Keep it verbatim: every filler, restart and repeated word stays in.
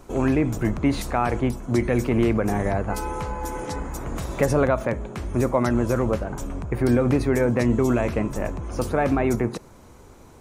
Only British car की beetle के लिए ही बनाया गया था। कैसा लगा फैक्ट मुझे कमेंट में ज़रूर बताना। If you love this video then do like and share, subscribe my YouTube channel.